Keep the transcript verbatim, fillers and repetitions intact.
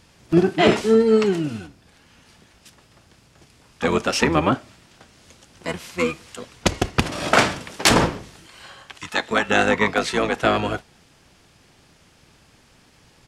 Mm. ¿Te gusta así, mamá? Perfecto. ¿Y te acuerdas de qué canción estábamos